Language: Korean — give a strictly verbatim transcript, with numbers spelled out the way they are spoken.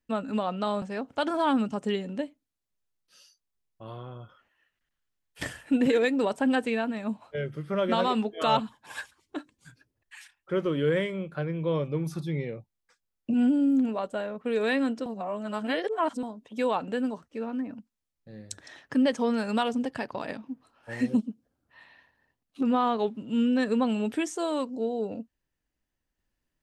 만 음악 안 나오세요? 다른 사람은 다 들리는데? 아, 근데 여행도 마찬가지긴 하네요. 네, 불편하긴 나만 못 하겠지만, 가. 그래도 여행 가는 건 너무 소중해요. 음, 맞아요. 그리고 여행은 좀 다르긴 한데, 일나라서 비교가 안 되는 것 같기도 하네요. 네. 근데 저는 음악을 선택할 거예요. 어, 음악 없는, 음악 너무 필수고,